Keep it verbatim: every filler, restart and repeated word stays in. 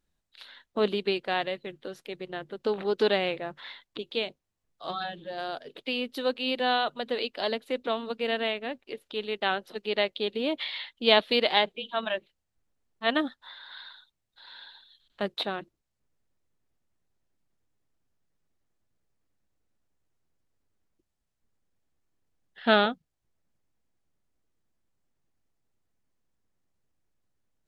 होली बेकार है फिर तो उसके बिना तो तो वो तो रहेगा। ठीक है। और स्टेज वगैरह मतलब एक अलग से प्रॉम वगैरह रहेगा इसके लिए डांस वगैरह के लिए, या फिर ऐसे ही हम रख, है ना? अच्छा। हाँ।